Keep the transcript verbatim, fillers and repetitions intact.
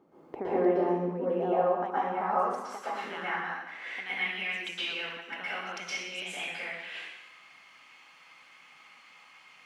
Paradigm Radio. I'm your host, Stephanie Napa, and I'm here in the studio with my co-host and news anchor,